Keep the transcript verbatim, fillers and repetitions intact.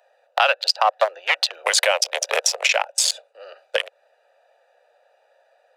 I'd have just hopped on the YouTube. Wisconsin needs to hit some shots. Mm. They